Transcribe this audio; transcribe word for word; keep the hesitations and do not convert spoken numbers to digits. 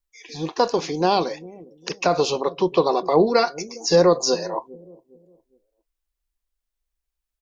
Il risultato finale, dettato soprattutto dalla paura, è di zero a zero.